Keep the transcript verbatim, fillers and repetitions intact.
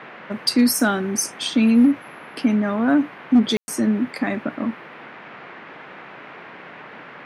have two sons, Shane Kainoa and Jason Kaipo.